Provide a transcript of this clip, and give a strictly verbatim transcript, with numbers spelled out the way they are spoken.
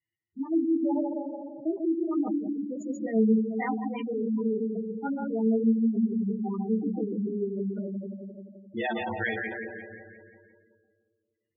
Thank you so much. This is a fascinating Yeah, great.